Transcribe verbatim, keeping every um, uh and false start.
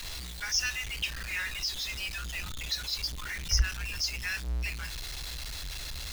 Basada en hechos reales sucedidos de un exorcismo realizado en la ciudad de Madrid.